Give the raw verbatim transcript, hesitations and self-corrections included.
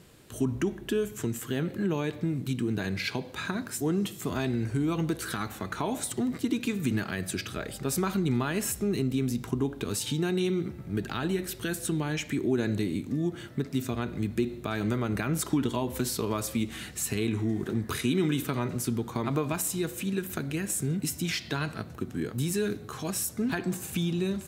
Produkte von fremden Leuten, die du in deinen Shop packst und für einen höheren Betrag verkaufst, um dir die Gewinne einzustreichen. Das machen die meisten, indem sie Produkte aus China nehmen, mit AliExpress zum Beispiel, oder in der E U mit Lieferanten wie Big Buy. Und wenn man ganz cool drauf ist, sowas wie Salehu, um Premium-Lieferanten zu bekommen. Aber was hier viele vergessen, ist die Start-up-Gebühr. Diese Kosten halten viele